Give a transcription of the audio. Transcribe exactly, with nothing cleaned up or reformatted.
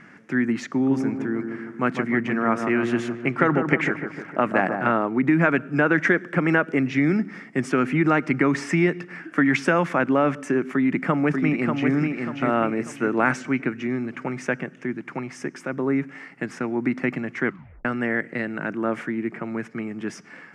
through these schools and through much of your generosity. It was just an incredible picture of that. Uh, we do have another trip coming up in June, and so if you'd like to go see it for yourself, I'd love to for you to come with me in June. Um, it's the last week of June, the twenty-second through the twenty-sixth, I believe, and so we'll be taking a trip down there, and I'd love for you to come with me and just